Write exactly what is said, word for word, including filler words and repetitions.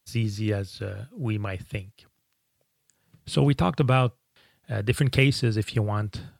as easy as uh, we might think. So we talked about uh, different cases if you want